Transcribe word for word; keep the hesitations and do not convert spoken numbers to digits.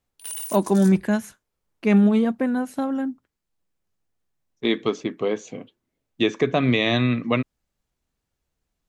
O como mi casa, que muy apenas hablan. Sí, pues sí puede ser. Y es que también, bueno,